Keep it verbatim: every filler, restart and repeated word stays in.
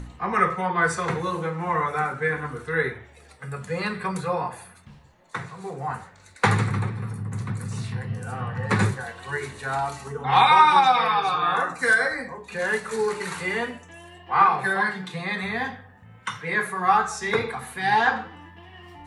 I'm gonna pour myself a little bit more on that band number three. And the band comes off. Number one. Let's check it out. Yeah, you got a great job. We don't ah, okay. Okay, cool looking can. Wow, okay. Funky can here. Beer for Art's sake, a fab.